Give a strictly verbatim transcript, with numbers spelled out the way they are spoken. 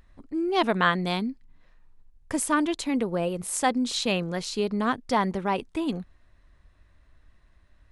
Never mind, then. Cassandra turned away in sudden shame lest she had not done the right thing.